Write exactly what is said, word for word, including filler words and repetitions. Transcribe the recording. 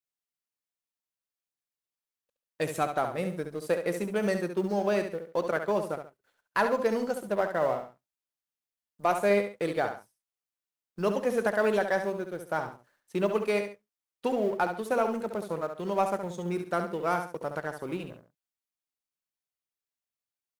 Exactamente. Entonces es simplemente tú moverte. Otra cosa, algo que nunca se te va a acabar, va a ser el gas. No porque se te acabe en la casa donde tú estás, sino porque tú, al tú ser la única persona, tú no vas a consumir tanto gas o tanta gasolina.